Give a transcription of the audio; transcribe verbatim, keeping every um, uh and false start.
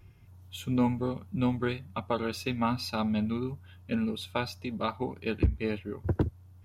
Su nombre aparece más a menudo en los Fasti bajo el Imperio.